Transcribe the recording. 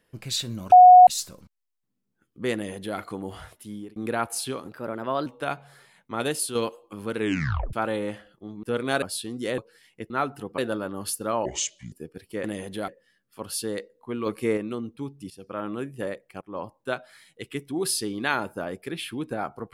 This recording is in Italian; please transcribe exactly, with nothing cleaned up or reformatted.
anche se non resto. Bene Giacomo, ti ringrazio ancora una volta, ma adesso vorrei fare un tornare un passo indietro e un altro paio dalla nostra ospite, perché ne è già forse quello che non tutti sapranno di te, Carlotta, è che tu sei nata e cresciuta proprio